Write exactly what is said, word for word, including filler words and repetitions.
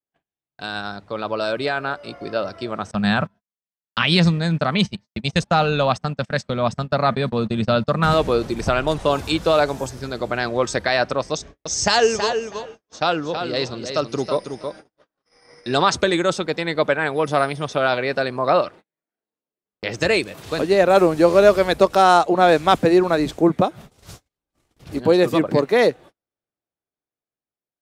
uh, con la bola de Oriana. Y cuidado, aquí van a zonear. Ahí es donde entra Mythic. Si Mythic está lo bastante fresco y lo bastante rápido, puede utilizar el Tornado, puede utilizar el Monzón y toda la composición de Copenhagen Wolves se cae a trozos. Salvo, salvo, salvo, salvo y ahí es donde, está, es donde el está el truco. Lo más peligroso que tiene Copenhagen Wolves ahora mismo sobre la grieta del invocador. Es Draven. Bueno. Oye, Rarun, yo creo que me toca una vez más pedir una disculpa. Y podéis decir, ¿por qué?